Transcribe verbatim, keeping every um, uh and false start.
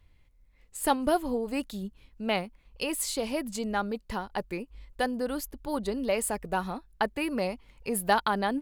ਸੰਭਵ ਹੋਵੇ ਕੀ ਮੈਂ ਇਸ ਸ਼ਹਿਦ ਜਿੰਨਾ ਮਿੱਠਾ ਅਤੇ ਤੰਦਰੁਸਤ ਭੋਜਨ ਲੈ ਸਕਦਾ ਹਾਂ ਅਤੇ ਮੈਂ ਇਸਦਾ ਆਨੰਦ